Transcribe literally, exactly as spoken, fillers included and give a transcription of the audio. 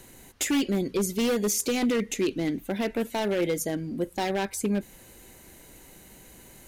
Treatment is via the standard treatment for hypothyroidism with thyroxine replacement.